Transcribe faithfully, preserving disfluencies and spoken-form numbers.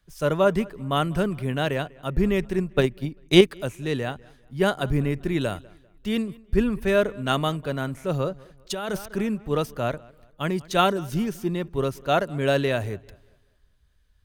सर्वाधिक मानधन घेणाऱ्या अभिनेत्रींपैकी एक असलेल्या या अभिनेत्रीला तीन फिल्मफेअर नामांकनांसह चार स्क्रीन पुरस्कार आणि चार झी सिने पुरस्कार मिळाले आहेत.